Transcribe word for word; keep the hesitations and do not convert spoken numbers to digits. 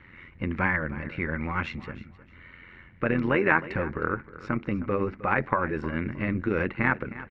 environment here in Washington. But in late October, something both bipartisan and good happened.